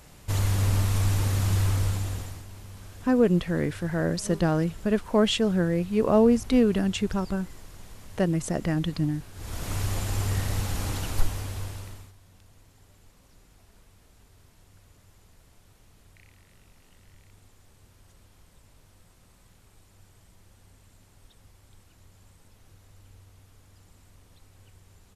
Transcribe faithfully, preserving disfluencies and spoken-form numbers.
I wouldn't hurry for her, said Dolly, but of course you'll hurry. You always do, don't you, Papa? Then they sat down to dinner.